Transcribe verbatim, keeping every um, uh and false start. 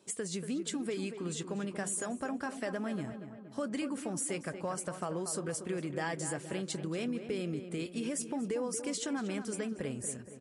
de vinte e um veículos de comunicação para um café da manhã. Rodrigo Fonseca Costa falou sobre as prioridades à frente do M P M T e respondeu aos questionamentos da imprensa.